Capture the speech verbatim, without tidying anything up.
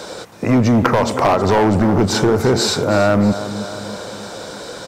Eugene Cross Park has always been a good surface. Um,